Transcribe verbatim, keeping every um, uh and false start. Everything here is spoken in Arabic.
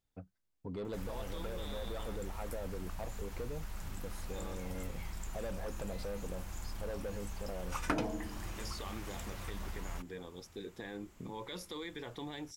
وجايب لك بقى تقعد تقول غباء ان هو بياخد آه، الحاجة بالحرف وكده. بس اه يعني قلب حتة مأساوية في الآخر، بس خلاص بقى نيجي تتفرج عليه. تحسه عامل زي احمد حلمي كده عندنا، بس ت- ت- هو كاستاوي بتاع توم هانكس